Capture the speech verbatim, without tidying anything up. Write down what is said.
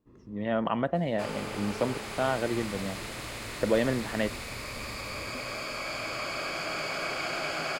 هي عامة هي يعني النظام بتاعها غالي جدا يعني. طب وأيام الامتحانات؟